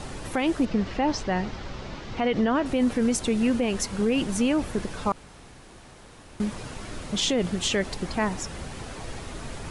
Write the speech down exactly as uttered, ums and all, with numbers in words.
frankly confess that, had it not been for Mister Eubank's great zeal for the cause, I should have shirked the task.